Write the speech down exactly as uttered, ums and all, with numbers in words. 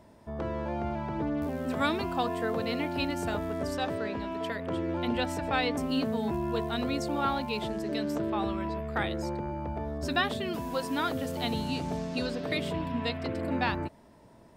The Roman culture would entertain itself with the suffering of the church and justify its evil with unreasonable allegations against the followers of Christ. Sebastian was not just any youth, he was a Christian convicted to combat the